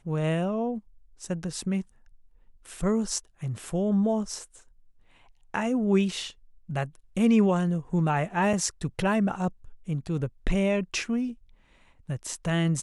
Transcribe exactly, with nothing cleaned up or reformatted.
"Well," said the smith, "first and foremost, I wish that anyone whom I ask to climb up into the pear tree that stands